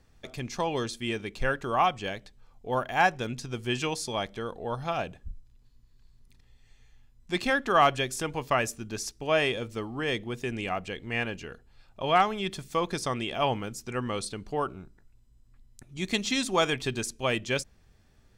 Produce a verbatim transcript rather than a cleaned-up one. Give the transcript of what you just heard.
controllers via the character object or add them to the visual selector or H U D. The character object simplifies the display of the rig within the Object Manager, allowing you to focus on the elements that are most important. You can choose whether to display just